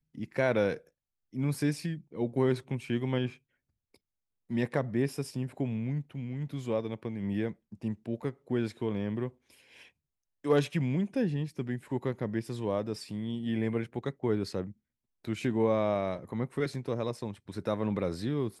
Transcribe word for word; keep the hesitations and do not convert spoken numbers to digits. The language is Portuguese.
E, cara, não sei se ocorreu isso contigo, mas minha cabeça, assim, ficou muito, muito zoada na pandemia. Tem pouca coisa que eu lembro. Eu acho que muita gente também ficou com a cabeça zoada, assim, e lembra de pouca coisa, sabe? Tu chegou a. Como é que foi, assim, tua relação? Tipo, você tava no Brasil?